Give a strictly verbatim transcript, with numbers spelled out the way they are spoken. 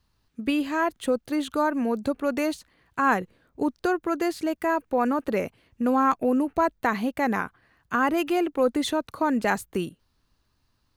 ᱵᱤᱦᱟᱨ, ᱪᱷᱚᱛᱛᱤᱥᱜᱚᱲ, ᱢᱚᱫᱽᱫᱷᱚᱯᱨᱚᱫᱮᱥ ᱟᱨ ᱩᱛᱛᱚᱨᱯᱨᱚᱫᱮᱥ ᱞᱮᱠᱟ ᱯᱚᱱᱚᱛ ᱨᱮ ᱱᱚᱣᱟ ᱚᱱᱩᱯᱟᱛ ᱛᱟᱦᱮᱸ ᱠᱟᱱᱟ ᱟᱨᱮᱜᱮᱞ ᱯᱨᱚᱛᱤᱥᱚᱛᱚ ᱠᱷᱚᱱ ᱡᱟᱹᱥᱛᱤ ᱾